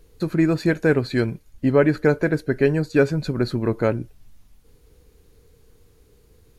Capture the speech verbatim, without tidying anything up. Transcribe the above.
Ha sufrido cierta erosión, y varios cráteres pequeños yacen sobre su brocal.